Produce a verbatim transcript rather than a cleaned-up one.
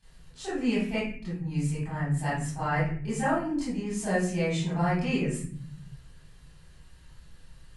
Much of the effect of music, I am satisfied, is owing to the association of ideas.